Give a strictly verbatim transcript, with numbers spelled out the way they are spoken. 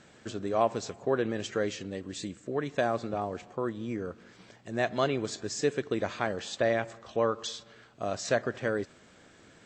of the Office of Court Administration. They received forty thousand dollars per year, and that money was specifically to hire staff, clerks, uh, secretaries.